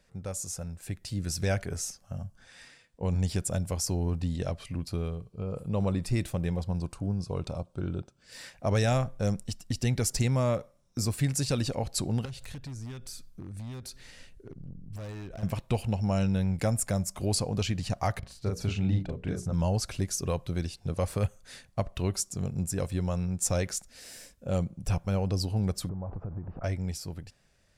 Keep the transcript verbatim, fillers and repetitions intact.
dass es ein fiktives Werk ist. Ja. Und nicht jetzt einfach so die absolute äh, Normalität von dem, was man so tun sollte, abbildet. Aber ja, äh, ich, ich denke, das Thema, so viel sicherlich auch zu Unrecht kritisiert wird, weil einfach doch nochmal ein ganz, ganz großer unterschiedlicher Akt dazwischen liegt, ob du jetzt eine Maus klickst oder ob du wirklich eine Waffe abdrückst und sie auf jemanden zeigst. Ähm, da hat man ja Untersuchungen dazu gemacht, das hat wirklich eigentlich so wirklich